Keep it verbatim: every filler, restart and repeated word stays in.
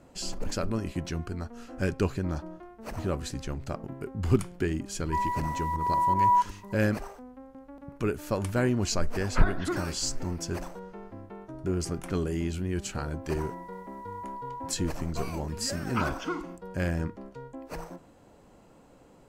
Because I don't think you could jump in there, uh, duck in there. You could obviously jump. That would be silly if you couldn't jump in a platform game. Um, but it felt very much like this. Everything was kind of stunted. There was like delays when you were trying to do two things at once, and you know. Um,